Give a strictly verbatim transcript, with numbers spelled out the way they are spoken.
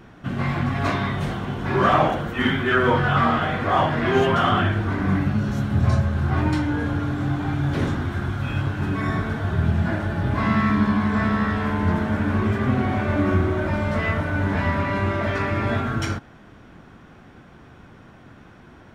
Route two zero nine, Route two oh nine.